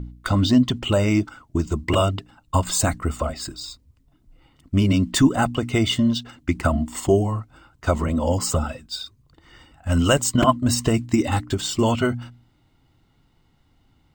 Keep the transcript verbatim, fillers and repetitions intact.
comes into play with the blood of sacrifices, meaning two applications become four, covering all sides. And let's not mistake the act of slaughter